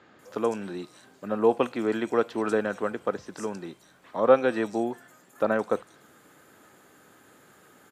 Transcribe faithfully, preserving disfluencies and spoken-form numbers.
స్థితిలో ఉంది. మన లోపలికి వెళ్ళి కూడా చూడలేనటువంటి పరిస్థితిలో ఉంది. ఔరంగజేబు తన యొక్క